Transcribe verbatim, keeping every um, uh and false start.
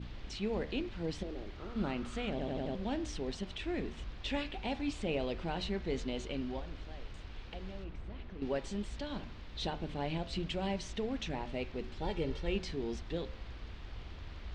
Your in-person and online sale, one source of truth. Track every sale across your business in one place and know exactly what's in stock. Shopify helps you drive store traffic with plug-and-play tools built